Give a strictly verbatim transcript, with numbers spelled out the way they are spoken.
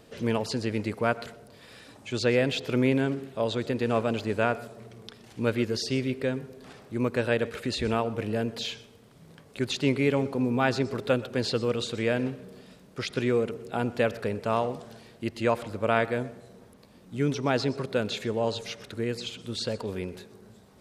de mil novecentos e vinte e quatro, José Enes termina, aos oitenta e nove anos de idade, uma vida cívica e uma carreira profissional brilhantes que o distinguiram como o mais importante pensador açoriano, posterior a Antero de Quental e Teófilo de Braga, e um dos mais importantes filósofos portugueses do século vinte.